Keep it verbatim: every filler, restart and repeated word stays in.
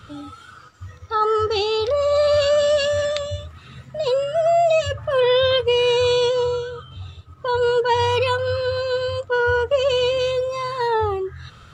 അമ്പിളി നിന്നെ പുൽകി പമ്പരം പുകി ഞാൻ